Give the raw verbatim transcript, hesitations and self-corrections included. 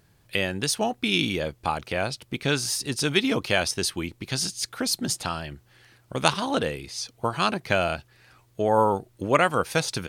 And this won't be a podcast because it's a video cast this week because it's Christmas time or the holidays or Hanukkah or whatever festive